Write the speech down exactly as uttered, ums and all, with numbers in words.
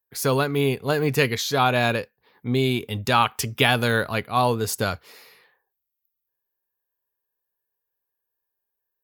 So let me let me take a shot at it. Me and Doc together, like all of this stuff.